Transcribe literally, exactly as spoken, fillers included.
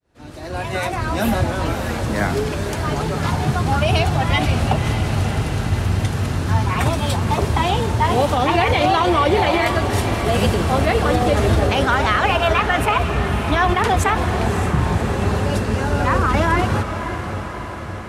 Chạy lên nha em, nhớ lên ha. Dạ. Đi héo vào trên này. Ủa còn ghế này lo ngồi với lại đây cái từ con ghế ngồi với chị. Đây ngồi đảo đây, đây lát lên sát. Nhớ không đắp lên sát. Đó hỏi ơi.